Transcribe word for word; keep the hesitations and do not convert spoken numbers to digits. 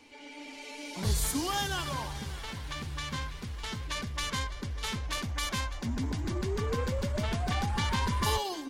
¡Suénalo! ¡Bum!